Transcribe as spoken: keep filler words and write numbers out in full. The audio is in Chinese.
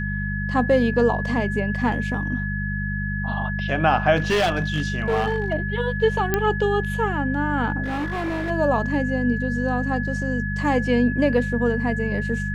他被一个老太监看上了。哦天哪，还有这样的剧情吗？对，然后就想说他多惨呐、然后呢，那个老太监你就知道他就是太监，那个时候的太监也是